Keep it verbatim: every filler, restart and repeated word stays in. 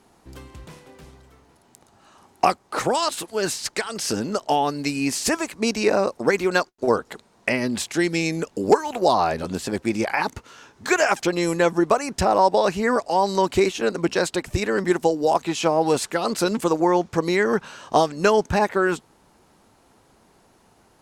Across Wisconsin on the Civic Media Radio Network and streaming worldwide on the Civic Media app. Good afternoon, everybody. Todd Albaugh here on location at the Majestic Theater in beautiful Waukesha, Wisconsin for the world premiere of No Packers